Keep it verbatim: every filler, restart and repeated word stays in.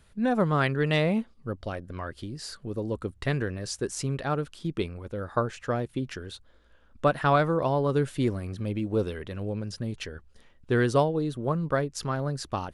"Never mind, Renee," replied the Marquise, with a look of tenderness that seemed out of keeping with her harsh, dry features. "But however all other feelings may be withered in a woman's nature, there is always one bright, smiling spot